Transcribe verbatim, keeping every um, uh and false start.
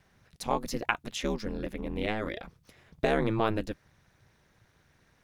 targeted at the children living in the area. Bearing in mind the